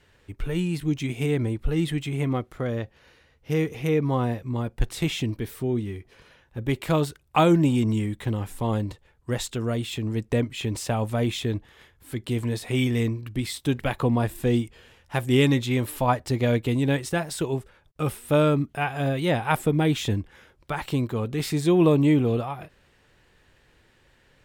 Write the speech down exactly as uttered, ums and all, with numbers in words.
Please would you hear me? Please would you hear my prayer? Hear, hear my, my petition before you. Because only in you can I find restoration, redemption, salvation, forgiveness, healing, be stood back on my feet, have the energy and fight to go again. You know, it's that sort of affirm, uh, yeah, affirmation back in God. This is all on you, Lord. I,